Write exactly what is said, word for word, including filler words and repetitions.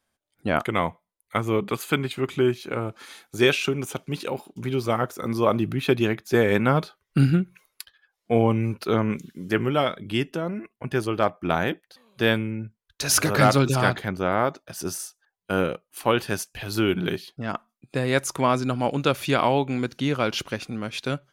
Ja. Genau. Also, das finde ich wirklich, äh, sehr schön. Das hat mich auch, wie du sagst, an so an die Bücher direkt sehr erinnert. Mhm. Und, ähm, der Müller geht dann und der Soldat bleibt, denn Das ist der gar kein Soldat ist gar Soldat. kein Soldat. Es ist, äh, Foltest persönlich. Ja, der jetzt quasi noch mal unter vier Augen mit Geralt sprechen möchte.